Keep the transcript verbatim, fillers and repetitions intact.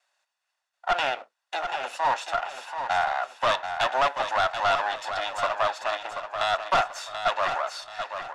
I mean, it, it was more stuff, uh, but I'd like the Lap Lottery to be in front of Ice Tank, uh, but I digress.